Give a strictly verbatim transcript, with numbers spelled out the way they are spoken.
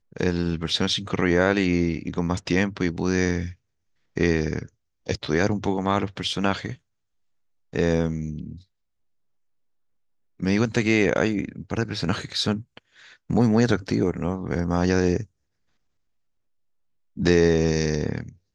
el Persona cinco Royal y, y con más tiempo y pude eh, estudiar un poco más a los personajes, em, me di cuenta que hay un par de personajes que son muy, muy atractivos, ¿no? Eh, más allá de, de,